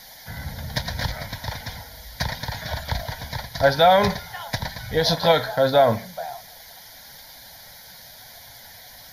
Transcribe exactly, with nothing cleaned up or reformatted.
Hij is down. Eerste truck, hij is down.